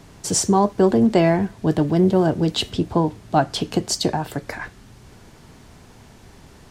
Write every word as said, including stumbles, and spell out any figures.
It's a small building there with a window at which people bought tickets to Africa.